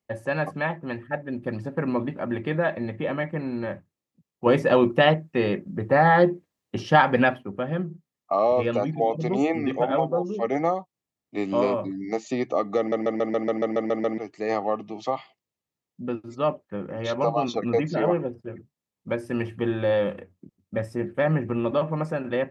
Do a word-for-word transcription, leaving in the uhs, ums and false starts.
بس انا سمعت من حد إن كان مسافر المالديف قبل كده ان في اماكن كويسه قوي بتاعت بتاعت الشعب نفسه، فاهم؟ اه، هي بتاعت نظيفه برضه، مواطنين نظيفه هم قوي برضه. موفرينها لل- اه للناس تيجي تأجر من من من من من من من من من تلاقيها برضه صح. بالظبط، هي مش برضه تبع شركات نظيفه قوي، سياحة. بس بس مش بال بس فاهم، مش بالنظافه مثلا اللي هي